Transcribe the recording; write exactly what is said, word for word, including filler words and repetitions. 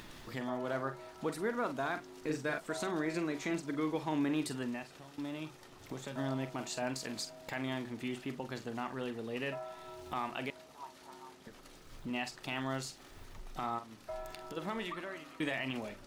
camera or whatever. What's weird about that is that for some reason they changed the Google Home Mini to the Nest Home Mini, which doesn't really make much sense, and it's kind of going to confuse people because they're not really related. Um, again, Nest cameras. Um, but the problem is you could already do that anyway.